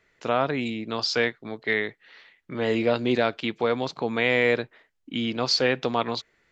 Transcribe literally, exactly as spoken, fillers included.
entrar y no sé, como que me digas, mira, aquí podemos comer y no sé, tomarnos